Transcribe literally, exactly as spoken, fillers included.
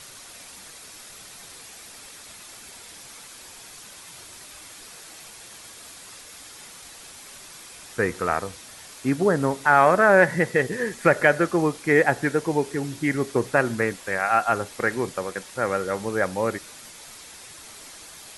Sí, claro. Y bueno, ahora sacando como que, haciendo como que un giro totalmente a, a las preguntas, porque tú sabes, hablamos de amor.